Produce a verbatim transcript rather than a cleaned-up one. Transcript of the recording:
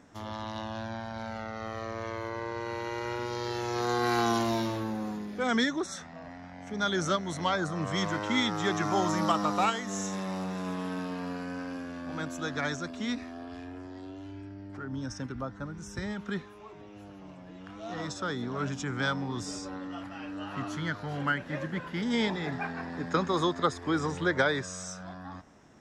Bem, amigos, finalizamos mais um vídeo aqui, dia de voos em Batatais. Momentos legais aqui. Turminha sempre bacana de sempre. É isso aí, hoje tivemos Ritinha com o Marquinhos de biquíni e tantas outras coisas legais.